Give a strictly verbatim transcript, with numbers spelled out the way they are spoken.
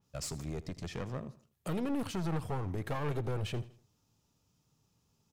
הסובייטית לשעבר? אני מניח שזה נכון, בעיקר לגבי אנשים